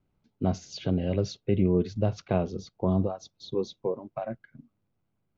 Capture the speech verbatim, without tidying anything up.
nas janelas superiores das casas quando as pessoas foram para a cama.